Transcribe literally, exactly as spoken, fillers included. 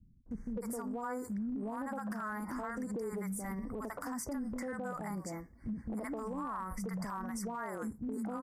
It's a white, one-of-a-kind Harley-Davidson with a custom turbo engine, and it belongs to Thomas Wiley, the